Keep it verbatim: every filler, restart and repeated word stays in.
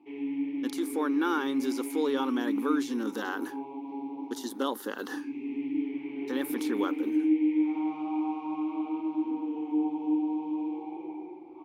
The two forty-nines is a fully automatic version of that, which is belt-fed. It's an infantry weapon.